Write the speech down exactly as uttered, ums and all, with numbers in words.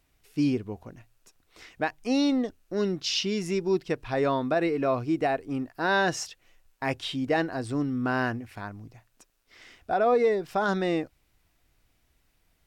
فیر بکند. و این اون چیزی بود که پیامبر الهی در این عصر اکیداً از اون منع فرمودند. برای فهم